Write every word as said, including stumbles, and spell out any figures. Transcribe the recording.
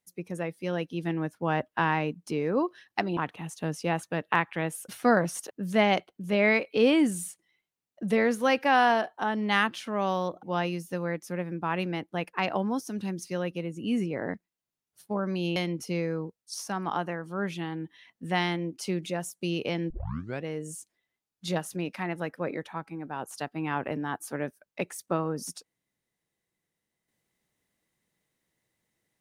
because I feel like even with what I do, I mean, podcast host, yes, but actress first, that there is, there's like a, a natural, well, I use the word sort of embodiment. Like I almost sometimes feel like it is easier for me into some other version than to just be in what is just me, kind of like what you're talking about, stepping out in that sort of exposed